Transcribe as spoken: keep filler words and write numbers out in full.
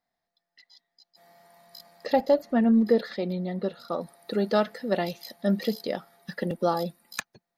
Credent mewn ymgyrchu'n uniongyrchol, drwy dorcyfraith, ymprydio ac yn y blaen.